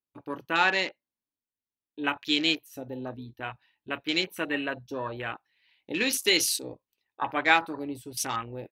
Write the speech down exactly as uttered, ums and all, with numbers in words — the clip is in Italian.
a portare la pienezza della vita, la pienezza della gioia. E lui stesso ha pagato con il suo sangue